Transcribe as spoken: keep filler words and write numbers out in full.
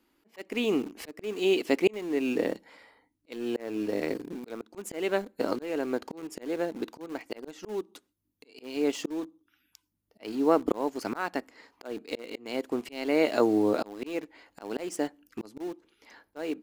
فاكرين فاكرين ايه فاكرين ان ال ال ال لما تكون سالبة القضية لما تكون سالبة بتكون محتاجة شروط. ايه هي الشروط؟ ايوه برافو سمعتك. طيب ان هي تكون فيها لا او او غير او ليس. مظبوط. طيب